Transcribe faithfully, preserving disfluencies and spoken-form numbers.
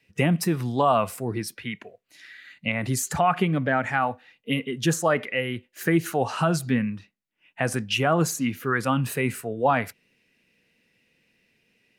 redemptive love for his people. And he's talking about how it, it, just like a faithful husband has a jealousy for his unfaithful wife,